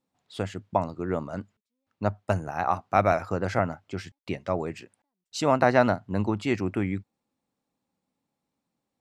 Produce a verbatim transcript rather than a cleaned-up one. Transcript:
算是傍了个热门。那本来啊白百合的事儿呢就是点到为止，希望大家呢能够借助对于